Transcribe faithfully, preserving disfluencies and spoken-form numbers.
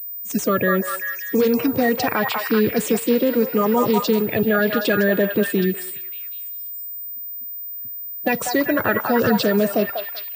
disorders when compared to atrophy associated with normal aging and neurodegenerative disease. Next, we have an article in JAMA Psychology.